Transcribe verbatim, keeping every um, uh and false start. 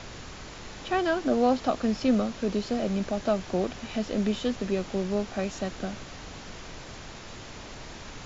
China, the world's top consumer, producer and importer of gold, has ambitions to be a global price setter.